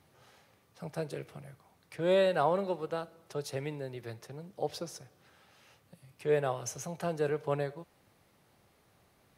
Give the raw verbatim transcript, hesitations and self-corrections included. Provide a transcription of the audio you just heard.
성탄절 보내고. 교회에 나오는 것보다 더 재밌는 이벤트는 없었어요. 교회에 나와서 성탄절을 보내고